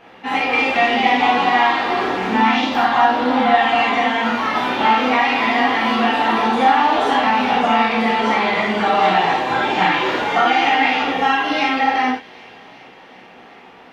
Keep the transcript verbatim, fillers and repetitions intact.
naik kapal dulu dalam perjalanan lalu naik adalah meninggalkan jauh sekali kembali dari saya dari Jawa Barat. Nah, oleh karena itu kami yang datang